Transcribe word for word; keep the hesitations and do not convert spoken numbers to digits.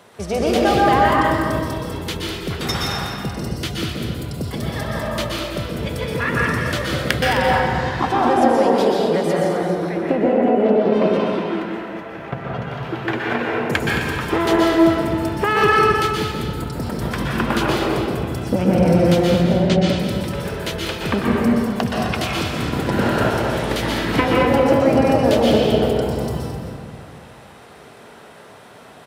Do these go bad? Yeah, I'll throw this away, keep this